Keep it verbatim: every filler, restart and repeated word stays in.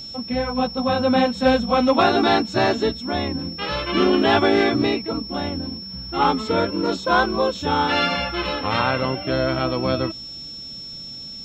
Don't care what the weatherman says, when the weatherman says it's raining, you'll never hear me complaining. I'm certain the sun will shine. I don't care how the weather